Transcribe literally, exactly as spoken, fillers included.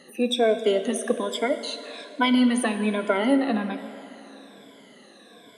Future of the Episcopal Church. My name is Eileen O'Brien, and I'm a